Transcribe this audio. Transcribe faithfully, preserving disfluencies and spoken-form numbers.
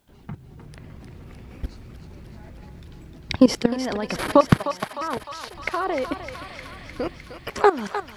He's throwing it like a football. Ouch! Caught it!